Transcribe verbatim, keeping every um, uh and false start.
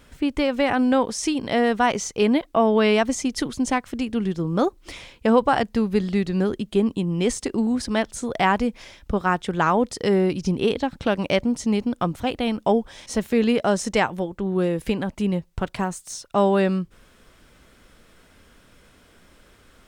Vi er ved at nå sin øh, vejs ende, og øh, jeg vil sige tusind tak, fordi du lyttede med. Jeg håber, at du vil lytte med igen i næste uge, som altid er det på Radio Loud øh, i din æter klokken atten til nitten om fredagen, og selvfølgelig også der, hvor du øh, finder dine podcasts. Og... Øh,